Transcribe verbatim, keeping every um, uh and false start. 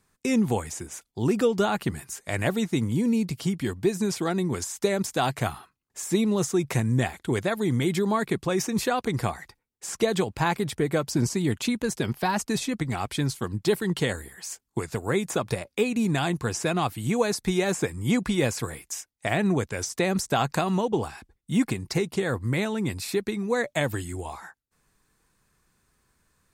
Invoices, legal documents, and everything you need to keep your business running with Stamps dot com. Seamlessly connect with every major marketplace and shopping cart. Schedule package pickups and see your cheapest and fastest shipping options from different carriers, with rates up to eighty-nine percent off U S P S and U P S rates. And with the Stamps dot com mobile app, you can take care of mailing and shipping wherever you are.